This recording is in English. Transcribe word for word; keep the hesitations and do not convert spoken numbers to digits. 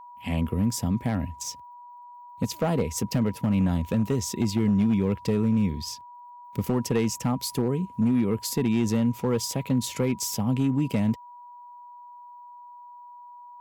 angering some parents. It's Friday, September twenty-ninth, and this is your New York Daily News. Before today's top story, New York City is in for a second straight soggy weekend